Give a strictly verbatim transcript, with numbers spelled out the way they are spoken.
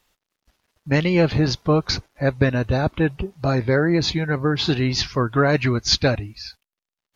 Many of his books have been adapted by various universities for graduate studies.